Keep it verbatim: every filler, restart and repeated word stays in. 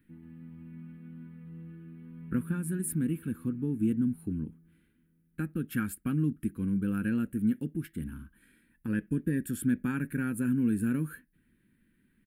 Procházeli jsme rychle chodbou v jednom chumlu. Tato část Panluptikonu byla relativně opuštěná, ale poté, co jsme párkrát zahnuli za roh,